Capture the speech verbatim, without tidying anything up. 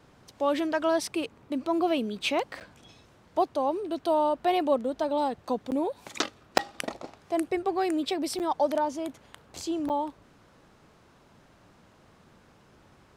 Položím takhle hezky pingpongový míček, potom do toho pennyboardu takhle kopnu. Ten pingpongový míček by si měl odrazit přímo